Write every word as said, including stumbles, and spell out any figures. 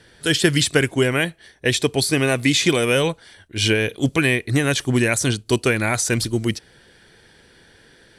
To ešte vyšperkujeme, ešte to posunieme na vyšší level, že úplne hneď načku bude jasné, že toto je nás, chcem si kúpiť